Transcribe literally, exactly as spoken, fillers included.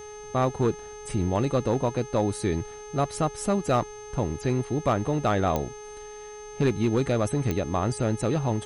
包括前往呢個島國嘅渡船、垃圾收集同政府辦公大樓。希臘議會計劃星期日晚上就一項